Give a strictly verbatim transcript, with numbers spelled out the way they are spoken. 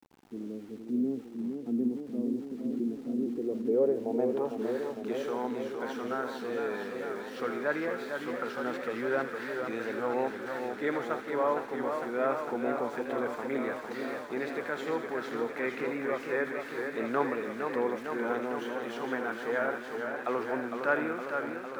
Los vecinos han demostrado en estos últimos años que los peores momentos que son personas eh, solidarias, son personas que ayudan y desde luego que hemos actuado como ciudad como un concepto de familia. Y en este caso, pues lo que he querido hacer en nombre de todos los ciudadanos es homenajear a los voluntarios